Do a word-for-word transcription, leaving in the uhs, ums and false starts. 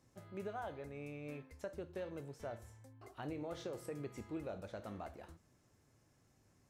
מדרג, אני קצת יותר מבוסס. אני משה, עוסק בציפוי והלבשת אמבטיה.